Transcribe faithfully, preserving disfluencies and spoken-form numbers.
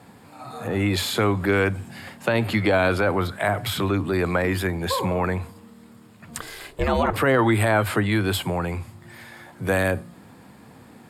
He's so good. Thank you, guys. That was absolutely amazing this morning. You know, what a prayer we have for you this morning, that